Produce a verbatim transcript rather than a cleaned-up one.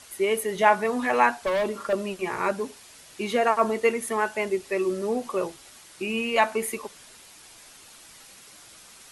ciências já vem um relatório caminhado e geralmente eles são atendidos pelo núcleo e a psicologia